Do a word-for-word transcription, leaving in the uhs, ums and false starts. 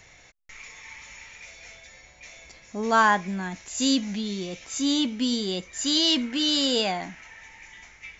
ладно тебе тебе тебе